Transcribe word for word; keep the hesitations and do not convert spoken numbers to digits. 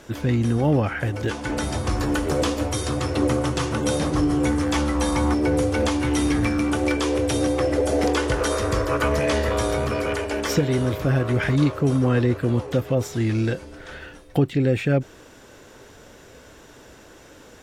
ألفين وواحد. سليم الفهد يحييكم وإليكم التفاصيل. قتل شاب